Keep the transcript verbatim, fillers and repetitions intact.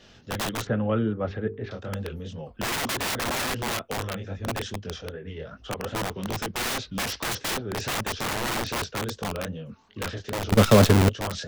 ya que el coste anual va a ser exactamente el mismo. Lo único que cambia es la organización de su tesorería. O sea, por ejemplo, con doce cuotas los costes de esa tesorería van a ser estables todo el año y la gestión de su caja va a ser mucho más sencilla.